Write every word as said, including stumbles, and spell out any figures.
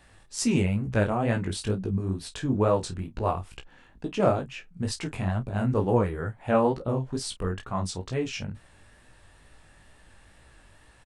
Seeing that I understood the moves too well to be bluffed, the judge, Mister Camp, and the lawyer held a whispered consultation.